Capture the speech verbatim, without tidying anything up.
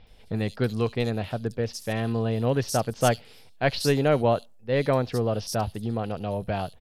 and they're good looking and they have the best family and all this stuff. It's like, actually, you know what? They're going through a lot of stuff that you might not know about.